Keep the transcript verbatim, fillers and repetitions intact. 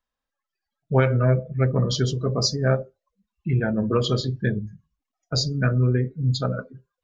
Werner reconoció su capacidad y la nombró su asistente, asignándole un salario.